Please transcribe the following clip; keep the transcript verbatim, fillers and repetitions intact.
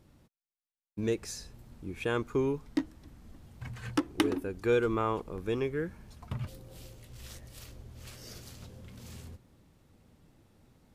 Mix your shampoo with a good amount of vinegar.